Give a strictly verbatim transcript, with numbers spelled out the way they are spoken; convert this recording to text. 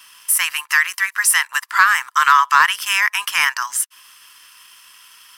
Saving thirty-three percent with Prime on all body care and candles.